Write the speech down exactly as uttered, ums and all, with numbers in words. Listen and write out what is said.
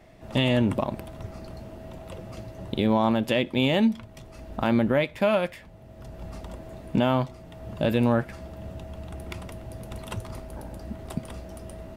And bump. You wanna take me in? I'm a great cook. No, that didn't work.